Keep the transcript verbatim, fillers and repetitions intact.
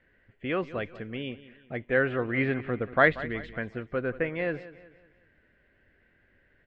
feels like to me. Like there's a reason for the price to be expensive, but the thing is,